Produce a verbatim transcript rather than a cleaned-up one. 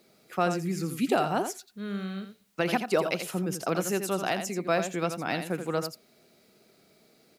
quasi wie so wieder hast. Mhm. Weil ich habe die auch echt vermisst. Aber das ist jetzt so das einzige Beispiel, was mir einfällt, wo das